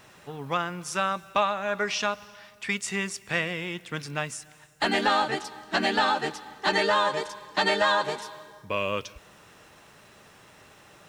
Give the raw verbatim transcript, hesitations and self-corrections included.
Who runs a barber shop, treats his patrons nice, and they love it, and they love it, and they love it, and they love it. But